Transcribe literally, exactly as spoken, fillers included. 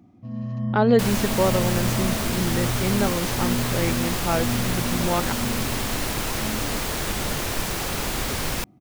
Alle diese Forderungen sind in den Änderungsanträgen enthalten, über die morgen